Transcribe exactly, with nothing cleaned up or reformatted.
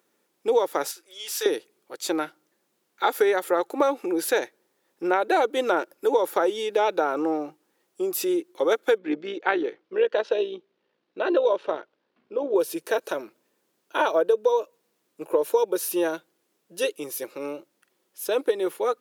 ne wɔfa yi sɛ ɔkyena. Afei Afrakuma hunu sɛ nnaadaa bi na ne wɔfa yi daadaa no, nti ɔbɛpɛ biribi ayɛ. Mmerekasa yi na ne wɔfa no wɔ sika tam a ɔde bɔ nkurɔfoɔ bosea gye nsiho. Saa mpanimfoɔ